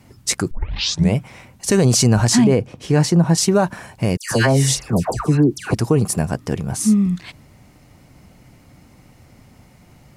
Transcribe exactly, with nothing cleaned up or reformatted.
地区ね。それが西の端で、はい、東の端は、えー、在住者の国部というところにつながっております。うん